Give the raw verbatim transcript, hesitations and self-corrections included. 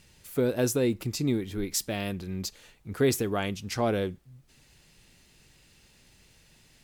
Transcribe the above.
for as they continue to expand and increase their range and try to